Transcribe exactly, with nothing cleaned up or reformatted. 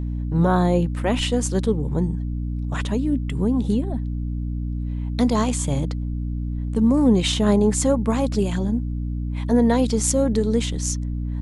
"My precious little woman, what are you doing here?" And I said, "The moon is shining so brightly, Ellen, and the night is so delicious